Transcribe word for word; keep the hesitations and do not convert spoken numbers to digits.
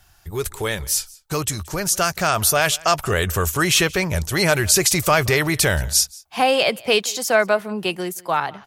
with Quince. Go to quince.com slash upgrade for free shipping and three sixty-five day returns. Hey, it's Paige DeSorbo from Giggly Squad.